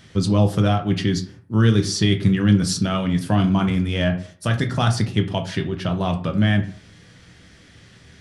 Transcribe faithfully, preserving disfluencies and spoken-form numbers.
as well for that, which is really sick. And you're in the snow and you're throwing money in the air. It's like the classic hip hop shit, which I love. But man,